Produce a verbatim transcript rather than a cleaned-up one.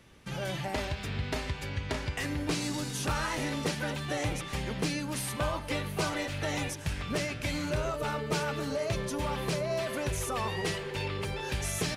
her hair. And we were trying different things, and we were smoking funny things, making love out by the lake to our favorite song.